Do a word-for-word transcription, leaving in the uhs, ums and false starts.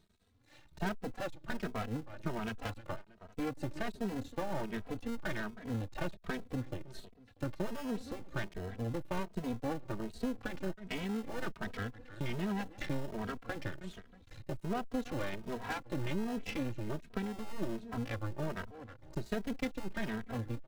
Tap the Test Printer button to run a test print. You have successfully installed your kitchen printer and the test print completes. Before the receipt printer, you default to be both the receipt printer and the order printer, so you now have two order printers. If left this way, you'll have to manually choose which printer to use on every order. To set the kitchen printer as the